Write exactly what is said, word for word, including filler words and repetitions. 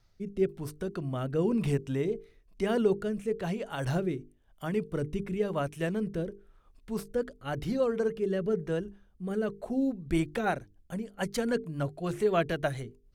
मी ते पुस्तक मागवून घेतले त्या लोकांचे काही आढावे आणि प्रतिक्रिया वाचल्यानंतर पुस्तक आधी ऑर्डर केल्याबद्दल मला खूप बेकार आणि अचानक नकोसे वाटत आहे.